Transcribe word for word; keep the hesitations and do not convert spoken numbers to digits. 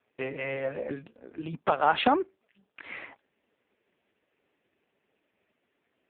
להיפרע שם.